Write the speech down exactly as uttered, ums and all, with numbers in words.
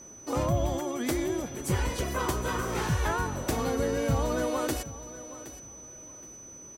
hold you, touch you from the right. I wanna be the only one.